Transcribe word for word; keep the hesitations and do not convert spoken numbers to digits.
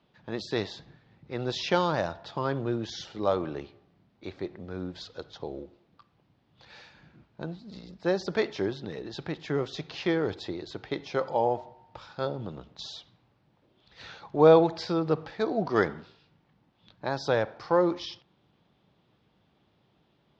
And it's this: in the Shire, time moves slowly, if it moves at all. And there's the picture, isn't it? It's a picture of security. It's a picture of permanence. Well, to the pilgrim, as they approached